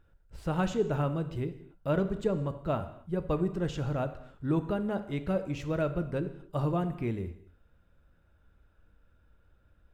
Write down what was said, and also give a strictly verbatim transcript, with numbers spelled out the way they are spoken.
सहाशे दहा मध्ये अरबच्या मक्का या पवित्र शहरात लोकांना एका ईश्वराबद्दल आव्हान केले.